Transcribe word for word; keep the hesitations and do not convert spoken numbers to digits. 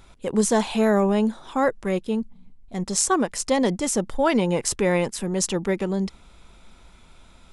It was a harrowing, heartbreaking, and to some extent a disappointing experience for Mister Briggerland.